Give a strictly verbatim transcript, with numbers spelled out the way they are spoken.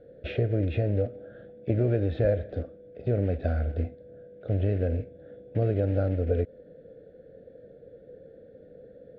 discepoli dicendo: il luogo è deserto ed è ormai tardi, congedali, in modo che andando per